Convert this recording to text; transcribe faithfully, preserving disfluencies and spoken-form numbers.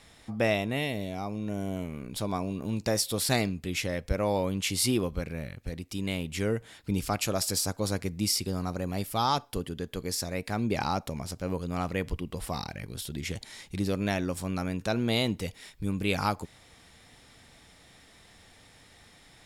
bene, ha un, insomma, un, un testo semplice però incisivo per, per i teenager, quindi faccio la stessa cosa che dissi che non avrei mai fatto, ti ho detto che sarei cambiato ma sapevo che non avrei potuto fare, questo dice il ritornello fondamentalmente. Mi ubriaco,